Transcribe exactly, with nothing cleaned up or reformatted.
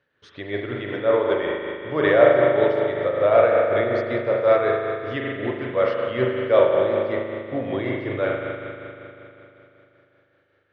русскими и другими народами: буряты, волжские татары, крымские татары, якуты, башкиры, калмыки, кумыки, нами.